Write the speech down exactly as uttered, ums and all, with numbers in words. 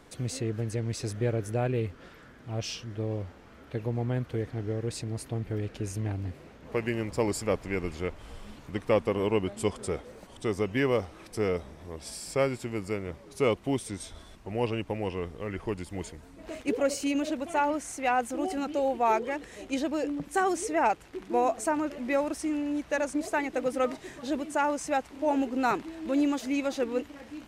Ми się będziemy się zbierać dalej, aż do tego momentu, jak na Białorusi nastąpią jakieś zmiany. Powinien cały świat wiedzieć, że dyktator robi co chce. Chce zabiwa, chce sadzić w więzienie, chce odpuścić, pomoże, nie pomoże, ale chodzić musi. I prosimy, żeby cały świat zwrócił na to uwagę i żeby cały świat, bo same Białorusini teraz nie w stanie tego zrobić, żeby cały świat pomógł nam, bo niemożliwe, żeby